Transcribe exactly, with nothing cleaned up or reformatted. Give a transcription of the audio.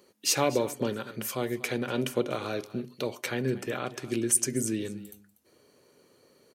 Ich habe auf meine Anfrage keine Antwort erhalten und auch keine derartige Liste gesehen.